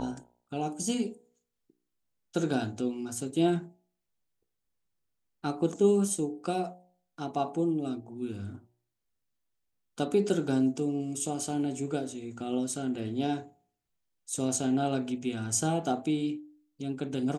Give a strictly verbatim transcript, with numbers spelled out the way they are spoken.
Kalau aku sih tergantung, maksudnya aku tuh suka apapun lagu ya, tapi tergantung suasana juga sih. Kalau seandainya suasana lagi biasa tapi yang kedenger